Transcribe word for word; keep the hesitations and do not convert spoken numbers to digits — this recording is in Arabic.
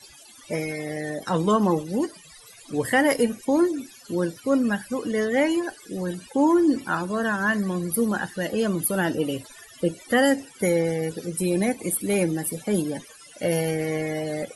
آه الله موجود وخلق الكون، والكون مخلوق لغاية، والكون عبارة عن منظومة أخلاقية من صنع الإله. الثلاث ديانات إسلام، مسيحية،